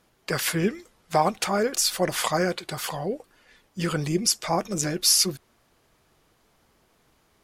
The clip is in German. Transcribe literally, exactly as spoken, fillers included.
Der Film warnt teils vor der Freiheit der Frau, ihren Lebenspartner selbst zu wählen.